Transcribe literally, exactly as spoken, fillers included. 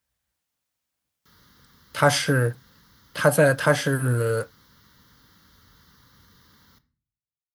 它是它在它是